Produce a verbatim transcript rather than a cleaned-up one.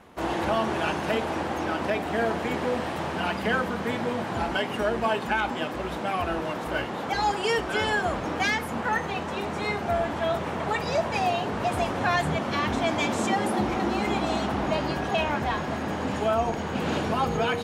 Come and I take, and I take care of people, and I care for people, and I make sure everybody's happy. I put a smile on everyone's face. No, you do. That's perfect. You do, Virgil. What do you think is a positive action that shows the community that you care about them? Well, positive action.